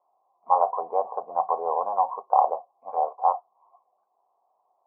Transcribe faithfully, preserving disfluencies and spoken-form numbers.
Ma l'accoglienza di Napoleone non fu tale, in realtà.